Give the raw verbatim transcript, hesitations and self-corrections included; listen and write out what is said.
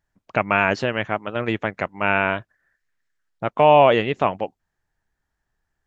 กลับมาใช่ไหมครับมันต้องรีฟันกลับมาแล้วก็อย่างที่สองผม